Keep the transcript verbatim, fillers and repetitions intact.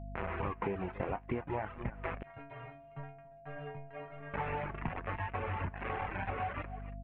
Ok, mình sẽ lắp tiếp nha.